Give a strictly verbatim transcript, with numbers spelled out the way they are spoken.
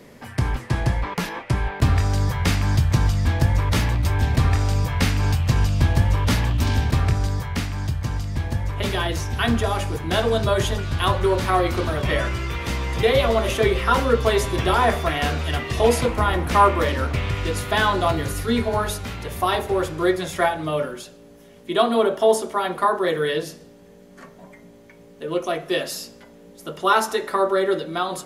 Hey guys, I'm Josh with Metal in Motion Outdoor Power Equipment Repair. Today I want to show you how to replace the diaphragm in a Pulsa Prime carburetor that's found on your three horse to five horse Briggs and Stratton motors. If you don't know what a Pulsa Prime carburetor is, they look like this. It's the plastic carburetor that mounts